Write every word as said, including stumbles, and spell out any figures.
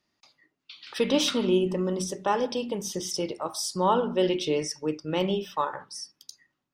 Traditionally, the municipality consisted of small villages with many farms.